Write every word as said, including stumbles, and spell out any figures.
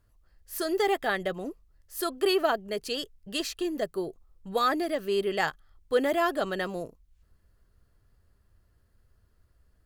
సుందరకాండము సుగ్రీవాజ్ఞచే గిష్కింధకు వానర వీరుల పునరాగమనము.